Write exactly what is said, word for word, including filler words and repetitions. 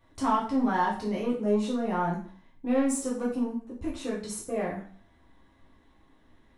talked and laughed and ate leisurely on. Mary stood looking the picture of despair.